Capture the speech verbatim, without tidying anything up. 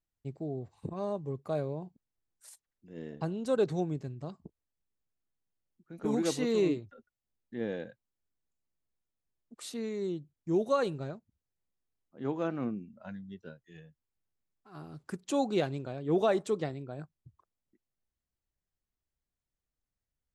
이고, 아, 뭘까요? 네. 관절에 도움이 된다? 그러니까 그리고 우리가 보통 혹시, 예, 혹시 요가인가요? 요가는 아닙니다. 예. 아, 그쪽이 아닌가요? 요가 이쪽이 아닌가요?